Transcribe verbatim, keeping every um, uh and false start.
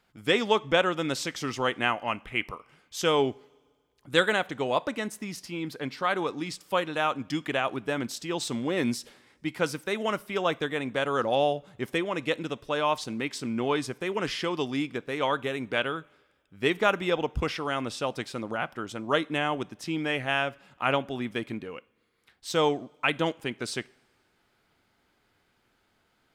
They look better than the Sixers right now on paper. So they're going to have to go up against these teams and try to at least fight it out and duke it out with them and steal some wins, because if they want to feel like they're getting better at all, if they want to get into the playoffs and make some noise, if they want to show the league that they are getting better, they've got to be able to push around the Celtics and the Raptors. And right now, with the team they have, I don't believe they can do it. So I don't think the Sixers...